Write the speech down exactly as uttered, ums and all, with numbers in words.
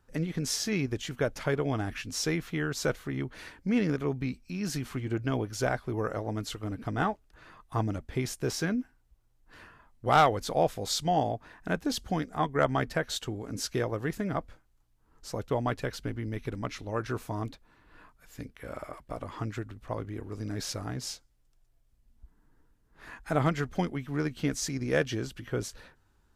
And you can see that you've got Title one Action Safe here set for you, meaning that it'll be easy for you to know exactly where elements are going to come out. I'm going to paste this in. Wow, it's awful small. And at this point, I'll grab my text tool and scale everything up. Select all my text, maybe make it a much larger font. I think uh, about one hundred would probably be a really nice size. At one hundred point, we really can't see the edges because